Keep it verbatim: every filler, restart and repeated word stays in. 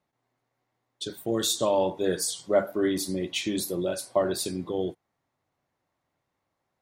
To forestall this, referees may choose the less partisan goal.